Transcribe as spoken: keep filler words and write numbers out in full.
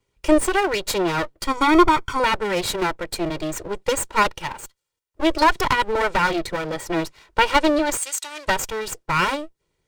consider reaching out to learn about collaboration opportunities with this podcast. We'd love to add more value to our listeners by having you assist our investors buy,